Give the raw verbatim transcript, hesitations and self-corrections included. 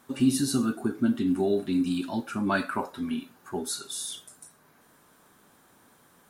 Pieces of equipment involved in the ultramicrotomy process.